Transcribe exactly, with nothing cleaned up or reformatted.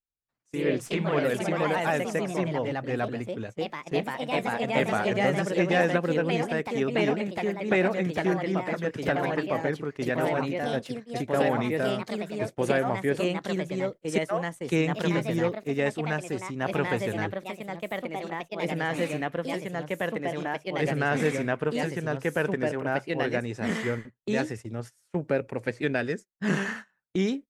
Sí, el símbolo, el símbolo, ah, el sex symbol de la película. Epa, epa, epa, epa. Entonces ella es la protagonista de Kill Bill, pero en Kill Bill cambia totalmente el papel porque ya no es la chica bonita, esposa de mafioso. En Kill Bill ella es una asesina profesional. Ella es una asesina profesional. Es una asesina profesional que pertenece a una Es una asesina profesional que pertenece a una organización de asesinos súper profesionales. Y